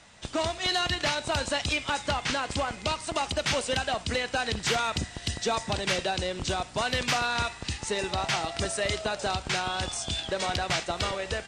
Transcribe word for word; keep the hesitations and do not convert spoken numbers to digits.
Come in on the dance and say him a top notch one. Box to box the pussy with a dub plate and him drop. Drop on him head and him drop on him back. Silver Hawk, me say it a top notch. Them on the bottom and with the